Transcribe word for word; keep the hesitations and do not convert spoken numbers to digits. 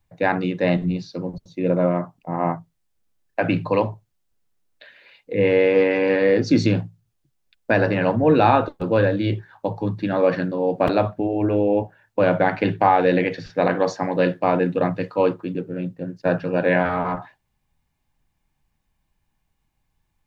anni di tennis, considerata da, da piccolo. E, sì, sì, poi alla fine l'ho mollato, poi da lì ho continuato facendo pallavolo, poi vabbè, anche il padel, che c'è stata la grossa moda del padel durante il Covid, quindi ovviamente ho iniziato a giocare a